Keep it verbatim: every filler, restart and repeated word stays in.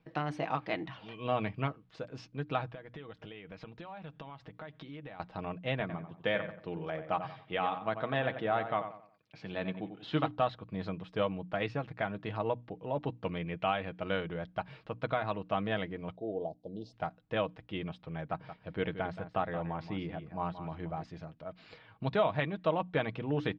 Otetaan se agendalle. No niin, no se, se, nyt lähdettiin aika tiukasti liikenteessä, mutta joo, ehdottomasti kaikki ideathan on enemmän kuin tervetulleita. Ja vaikka meilläkin aika silleen niin kuin syvät taskut niin sanotusti on, mutta ei sieltäkään nyt ihan loppu, loputtomiin niitä aiheita löydy. Että totta kai halutaan mielenkiinnolla kuulla, että mistä te olette kiinnostuneita ja pyritään sitten tarjoamaan siihen mahdollisimman hyvää sisältöä. Mutta joo, hei, nyt on loppiainenkin lusittu.